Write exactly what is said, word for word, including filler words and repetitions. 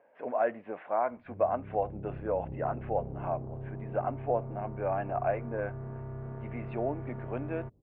Um all diese Fragen zu beantworten, dass wir auch die Antworten haben. Und für diese Antworten haben wir eine eigene Division gegründet.